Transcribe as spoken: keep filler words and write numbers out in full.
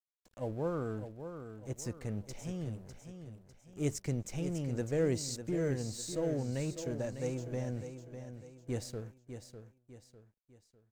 a word, a word it's a contained. It's containing the very spirit and soul nature that they've been. Yes, sir. Yes, sir. Yes, sir. Yes, sir.